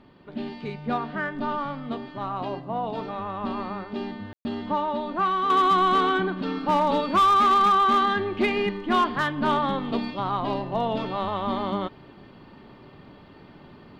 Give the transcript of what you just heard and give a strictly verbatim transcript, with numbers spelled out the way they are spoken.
Keep your hand on the plow, hold on. Hold on, hold on. Keep your hand on the plow, hold on.